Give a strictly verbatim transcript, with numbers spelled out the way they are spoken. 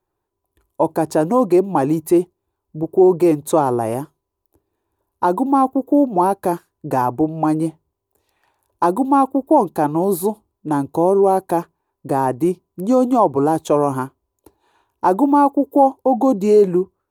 ọkacha n'oge mmalite bụkwa oge ntọala ya. Agụmakwụkwọ ụmụaka ga-abụ mmanye. Agụmakwụkwọ nka na ụzụ na nke ọrụ aka ga-adị nye onye ọbụla chọrọ ha. Agụmakwụkwọ ogo dị elu